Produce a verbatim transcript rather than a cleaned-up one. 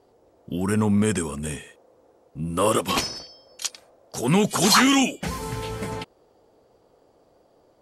俺の目ではねえ。ならばこの小十郎